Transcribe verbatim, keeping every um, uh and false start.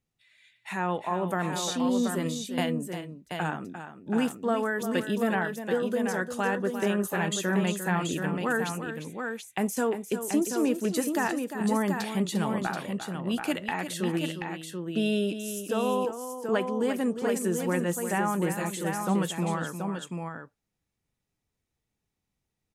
how, how all of our machines, our and, machines and, and, and um, leaf blowers, leaf but even our even buildings our are clad with things that I'm sure make sound even worse. even worse. And so and so, it seems so to me if we just got more intentional about it, we could actually be so, like, live in places where the sound is actually so much more, so much more